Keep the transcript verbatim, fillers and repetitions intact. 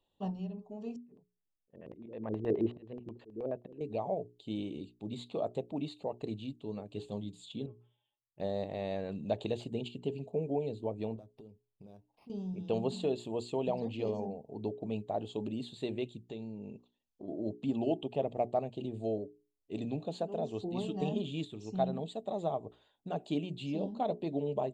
maneira me convenceu. É, mas é- esse exemplo que você deu é até legal, que por isso que eu, até por isso que eu acredito na questão de destino, é, daquele acidente que teve em Congonhas, do avião da TAM, né? Então, você, Sim, se você olhar com um dia certeza. o, o documentário sobre isso, você vê que tem o, o piloto que era para estar naquele voo. Ele nunca se Não atrasou. foi, Isso tem né? registros, o cara não Sim, se atrasava. Naquele dia, o sim. cara pegou um